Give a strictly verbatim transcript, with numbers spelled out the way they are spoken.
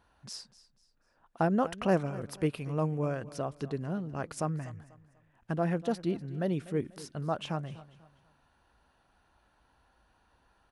I am not clever at speaking long words after dinner, like some men, and I have just eaten many fruits and much honey.